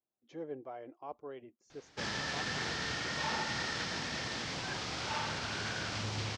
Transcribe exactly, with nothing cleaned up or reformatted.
driven by an operating system.